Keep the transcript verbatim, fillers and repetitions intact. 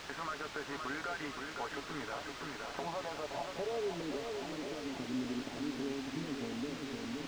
말씀하셨듯이 물갈이 어, 좋습니다. 좋습니다. 동선에서 다